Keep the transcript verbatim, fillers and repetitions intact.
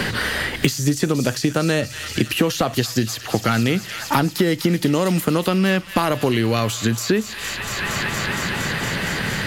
Η συζήτηση εντωμεταξύ ήταν η πιο σάπια συζήτηση που έχω κάνει. Αν και εκείνη την ώρα μου φαινόταν πάρα πολύ wow συζήτηση.